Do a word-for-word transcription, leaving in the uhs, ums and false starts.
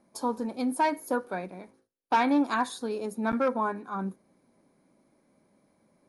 told an Inside Soap writer, "Finding Ashley is number one on